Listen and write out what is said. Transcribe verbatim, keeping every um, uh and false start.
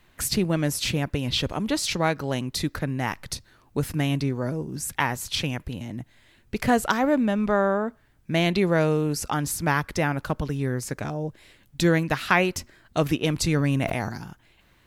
X T Women's Championship, I'm just struggling to connect with Mandy Rose as champion, because I remember Mandy Rose on SmackDown a couple of years ago during the height of the Empty Arena era.